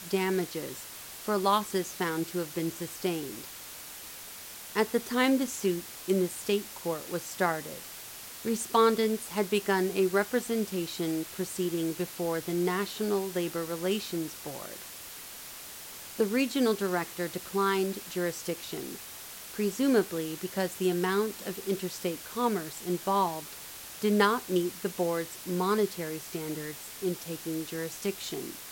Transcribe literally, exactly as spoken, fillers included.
damages for losses found to have been sustained. At the time the suit in the state court was started, respondents had begun a representation proceeding before the National Labor Relations Board. The regional director declined jurisdiction, presumably because the amount of interstate commerce involved did not meet the board's monetary standards in taking jurisdiction.